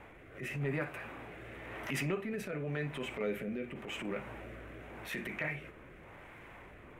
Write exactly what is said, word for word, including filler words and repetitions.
es inmediata. Y si no tienes argumentos para defender tu postura, se te cae.